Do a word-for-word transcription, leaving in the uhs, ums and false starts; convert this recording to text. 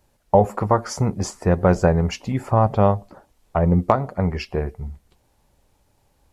Aufgewachsen ist er bei seinem Stiefvater, einem Bankangestellten.